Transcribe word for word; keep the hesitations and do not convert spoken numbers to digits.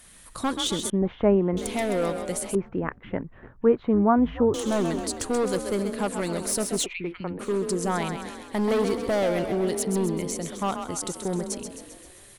conscious in the shame and terror of this hasty action, which in one short moment tore the thin covering of sophistry from cruel design, and laid it bare in all its meanness and heartless deformity.